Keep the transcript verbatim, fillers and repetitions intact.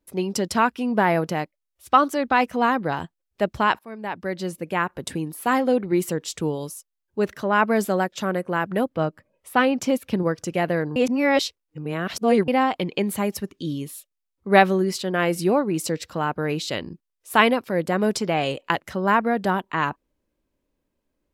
Listening to Talking Biotech, sponsored by Colabra, the platform that bridges the gap between siloed research tools. With Colabra's electronic lab notebook, scientists can work together and nourish data and insights with ease. Revolutionize your research collaboration. Sign up for a demo today at Colabra dot app.